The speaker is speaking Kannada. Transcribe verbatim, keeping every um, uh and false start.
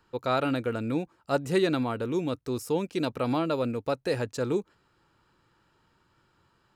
ಕಾರಣಗಳನ್ನು ಅಧ್ಯಯನ ಮಾಡಲು ಮತ್ತು ಸೋಂಕಿನ ಪ್ರಮಾಣವನ್ನು ಪತ್ತೆಹಚ್ಚಲು